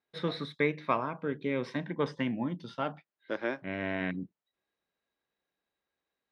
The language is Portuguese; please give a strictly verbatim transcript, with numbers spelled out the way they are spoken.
Eu sou suspeito falar, porque eu sempre gostei muito, sabe. Aham. Eh